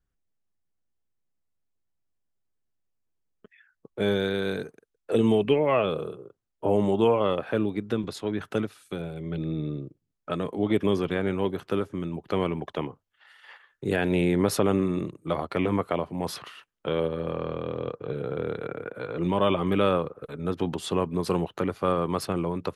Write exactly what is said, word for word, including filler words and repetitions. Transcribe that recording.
آه، الموضوع آه، هو موضوع حلو جدا، بس هو بيختلف آه، من انا وجهة نظر، يعني ان هو بيختلف من مجتمع لمجتمع. يعني مثلا لو هكلمك على في مصر، آه، آه، المرأة العاملة الناس بتبص لها بنظرة مختلفة. مثلا لو انت